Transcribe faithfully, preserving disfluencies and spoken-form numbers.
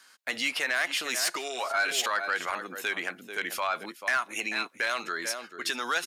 And you can actually you can score actually at a strike rate of one thirty, one thirty-five without hitting boundaries, boundaries, which in the rest